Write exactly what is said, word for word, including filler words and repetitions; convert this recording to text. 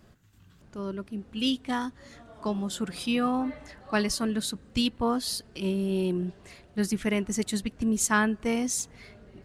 Todo lo que implica, cómo surgió, cuáles son los subtipos, eh, los diferentes hechos victimizantes,